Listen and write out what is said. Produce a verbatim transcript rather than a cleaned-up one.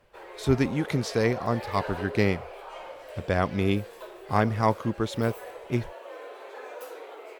so that you can stay on top of your game. About me, I'm Hal Coopersmith, a